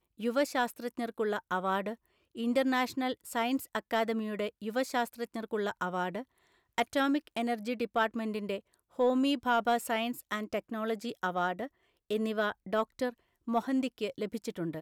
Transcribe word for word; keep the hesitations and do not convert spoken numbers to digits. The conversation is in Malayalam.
യുവശാസ്ത്രജ്ഞർക്കുള്ള അവാർഡ്, ഇന്റർനാഷണൽ സയൻസ് അക്കാദമിയുടെ യുവശാസ്ത്രജ്ഞർക്കുള്ള അവാർഡ്, അറ്റോമിക് എനർജി ഡിപ്പാർട്ട്മെന്റിന്റെ Homi Bhabha science and technology award എന്നിവ ഡോക്ടർ മൊഹന്തിക്ക് ലഭിച്ചിട്ടുണ്ട്.